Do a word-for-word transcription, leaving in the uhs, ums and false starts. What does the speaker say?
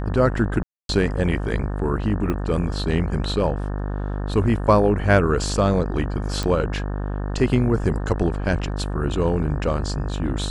The doctor couldn't say anything, for he would have done the same himself, so he followed Hatteras silently to the sledge, taking with him a couple of hatchets for his own and Johnson's use.